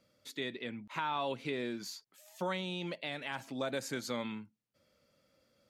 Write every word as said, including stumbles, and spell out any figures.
interested in how his frame and athleticism